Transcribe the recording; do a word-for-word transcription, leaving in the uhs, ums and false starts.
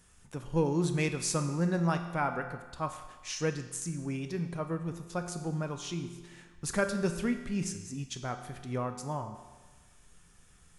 The hose, made of some linen-like fabric of tough, shredded seaweed and covered with a flexible metal sheath, was cut into three pieces, each about fifty yards long.